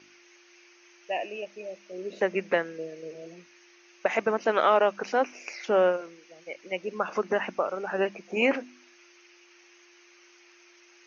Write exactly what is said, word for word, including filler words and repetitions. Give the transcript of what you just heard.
لا ليا فيها كويسة جدا يعني. بحب مثلا اقرا قصص، آه، يعني نجيب محفوظ ده بحب اقرا له حاجات كتير.